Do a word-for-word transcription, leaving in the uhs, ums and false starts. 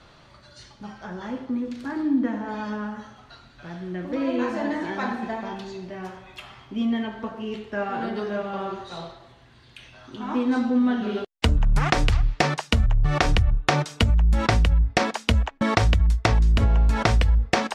Look alike ni Panda. Panda babe. Nasaan na si Panda? Panda. Hindi na nagpakita. Hindi na bumalik.